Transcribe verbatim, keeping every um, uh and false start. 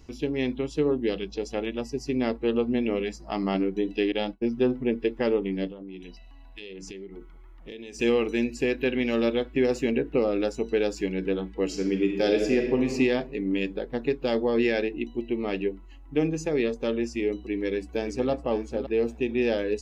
pronunciamiento se volvió a rechazar el asesinato de los menores a manos de integrantes del Frente Carolina Ramírez de ese grupo. En ese orden se determinó la reactivación de todas las operaciones de las fuerzas militares y de policía en Meta, Caquetá, Guaviare y Putumayo, donde se había establecido en primera instancia la pausa de hostilidades